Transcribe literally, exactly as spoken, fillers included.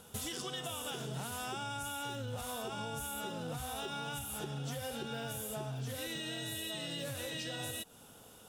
میخونی با من الله جل و علا.